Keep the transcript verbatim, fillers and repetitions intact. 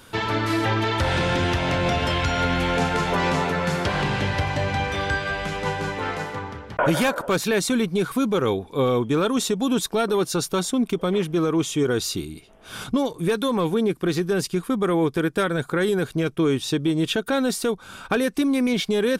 Як пасля сёлетніх выбараў у Беларусі будуць складвацца стасункі паміж Беларусю і Расіяй? Ну, вядома, вынік прэзідэнцкіх выбараў у аўтарытарных краінах не тоіць сябе нечаканасцяў, але тым не менш нярэдка